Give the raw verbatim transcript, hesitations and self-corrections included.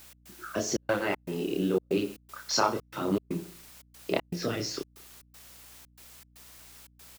حاسس ان انا يعني اللي هو ايه صعب تفهموني، يعني سوء حسه